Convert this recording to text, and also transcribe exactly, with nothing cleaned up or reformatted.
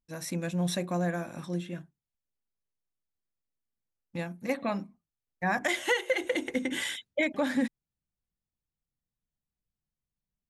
assim, mas não sei qual era a religião. Yeah. É quando. Ah. É quando.